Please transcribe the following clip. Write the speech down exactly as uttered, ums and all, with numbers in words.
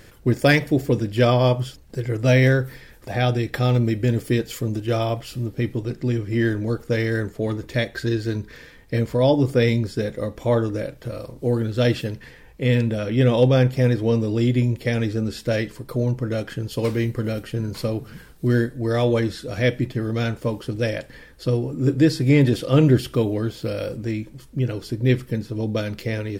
We're thankful for the jobs that are there, how the economy benefits from the jobs, from the people that live here and work there, and for the taxes and, and for all the things that are part of that uh, organization. And, uh, you know, Obion County is one of the leading counties in the state for corn production, soybean production, and so we're we're always happy to remind folks of that. So th- this, again, just underscores uh, the, you know, significance of Obion County